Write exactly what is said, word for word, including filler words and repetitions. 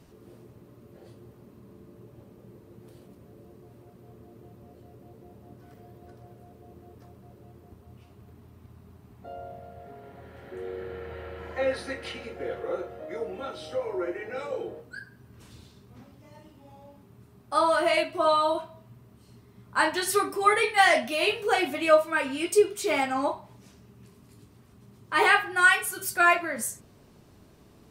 As the key bearer, you must already know. Oh, hey, Paul. I'm just recording a gameplay video for my YouTube channel. I have nine subscribers.